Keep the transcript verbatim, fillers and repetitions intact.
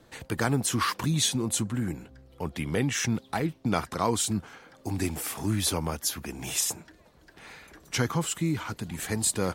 begannen zu sprießen und zu blühen, und die Menschen eilten nach draußen, um den Frühsommer zu genießen. Tschaikowski hatte die Fenster